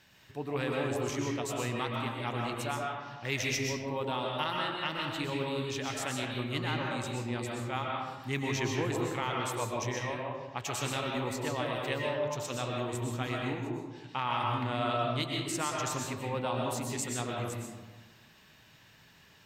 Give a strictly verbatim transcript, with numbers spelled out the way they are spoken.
Po druhé vojsť do života svojej matky a narodiť sa. A Ježiš odpovedal, amen, amen ti hovorím, že ak sa niekto nenarodí z vody a z ducha, nemôže vojsť do kráľovstva Božieho. A čo sa narodilo z tela je telo, a čo sa narodilo z ducha je duch. A nedej sa, že som ti povedal, musíte sa narodiť